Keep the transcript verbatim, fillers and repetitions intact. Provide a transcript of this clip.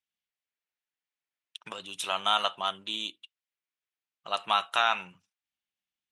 Baju, celana, alat mandi, alat makan.